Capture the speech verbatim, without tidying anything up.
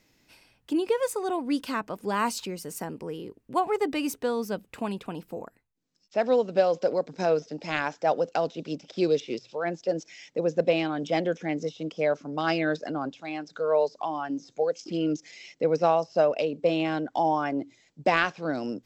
Can you give us a little recap of last year's assembly? What were the biggest bills of twenty twenty-four? Several of the bills that were proposed and passed dealt with L G B T Q issues. For instance, there was the ban on gender transition care for minors and on trans girls on sports teams. There was also a ban on bathroom